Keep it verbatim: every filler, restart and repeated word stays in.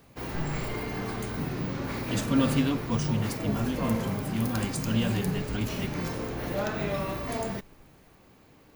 Es conocido por su inestimable contribución a la historia del Detroit Tigers.